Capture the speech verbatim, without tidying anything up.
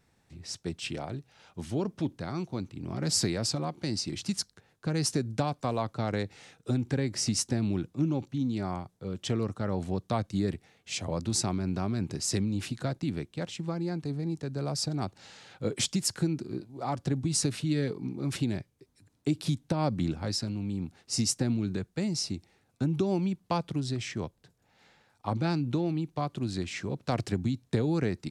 speciali vor putea în continuare să iasă la pensie. Știți care este data la care întreg sistemul, în opinia celor care au votat ieri și au adus amendamente semnificative, chiar și variante venite de la Senat? Știți când ar trebui să fie, în fine, echitabil, hai să numim, sistemul de pensii? În două mii patruzeci și opt. Abia în două mii patruzeci și opt ar trebui teoretic